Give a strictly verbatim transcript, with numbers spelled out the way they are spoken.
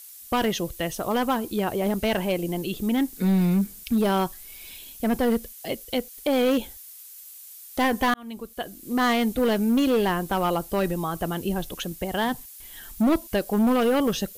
parisuhteessa oleva ja, ja ihan perheellinen ihminen. Mm. Ja, ja mä toisin, että et, et, ei. Tää, tää on niinku, tää, mä en tule millään tavalla toimimaan tämän ihastuksen perään. Mutta kun mulla oli ollut se